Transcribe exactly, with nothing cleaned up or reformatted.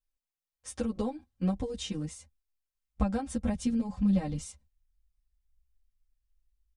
С трудом, но получилось. Поганцы противно ухмылялись.